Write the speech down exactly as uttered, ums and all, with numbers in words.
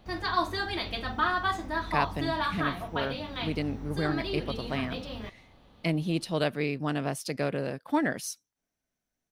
ฉันจะเอาเสื้อไปไหนแกจะบ้าป่ะฉันจะหอบเสื้อแล้วหายออกไปได้ยังไง we didn't we weren't able to land and he told every one of us to go to the corners